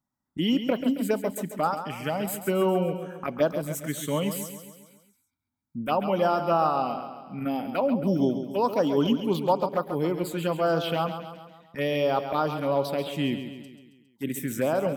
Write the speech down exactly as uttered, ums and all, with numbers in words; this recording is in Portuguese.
E para quem quiser participar, já estão abertas as inscrições. Dá uma olhada, na, dá um Google, coloca aí, Olímpicos Bota para Correr, você já vai achar é, a página lá, o site que eles fizeram.